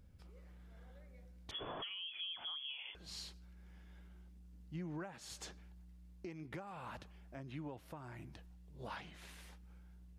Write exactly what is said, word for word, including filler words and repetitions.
You rest in God and you will find life.